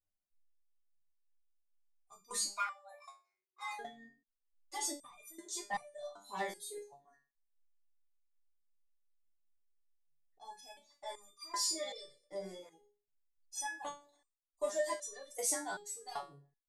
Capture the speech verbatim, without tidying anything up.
呃，不是单位，嗯，它是百分之百的华人血统吗 ？OK， 呃，他是呃香港，或者说他主要是在香港出道的。